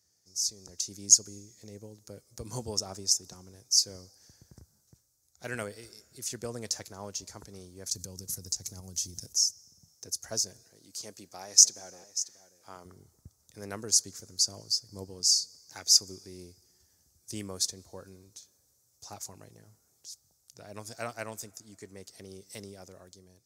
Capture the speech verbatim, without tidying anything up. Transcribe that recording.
soon their T Vs will be enabled, but, but mobile is obviously dominant. So I don't know, if you're building a technology company, you have to build it for the technology that's that's present, right? You can't be biased about it. Um, and the numbers speak for themselves. Like, mobile is absolutely the most important platform right now. Just, I don't, th I don't, I don't think that you could make any any other argument.